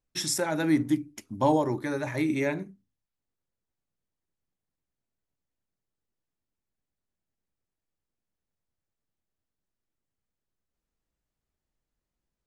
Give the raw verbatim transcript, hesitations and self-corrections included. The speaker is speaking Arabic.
مش الساقع ده بيديك باور وكده، ده حقيقي يعني؟